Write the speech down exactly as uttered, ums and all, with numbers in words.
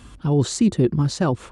I will see to it myself.